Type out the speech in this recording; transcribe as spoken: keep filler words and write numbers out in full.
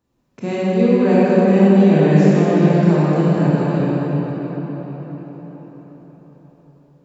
Can you recommend me a restaurant near Carlton Avenue